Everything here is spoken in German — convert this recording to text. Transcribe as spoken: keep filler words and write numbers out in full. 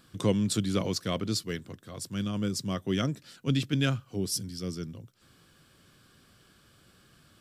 Willkommen zu dieser Ausgabe des Wayne Podcasts. Mein Name ist Marco Young und ich bin der Host in dieser Sendung.